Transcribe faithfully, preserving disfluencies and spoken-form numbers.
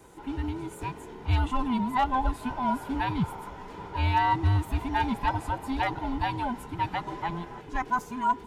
Depuis deux mille dix-sept, et aujourd'hui nous avons reçu onze finalistes. Et euh, de ces finalistes est ressortie la grande gagnante qui va t'accompagner. J'ai postulé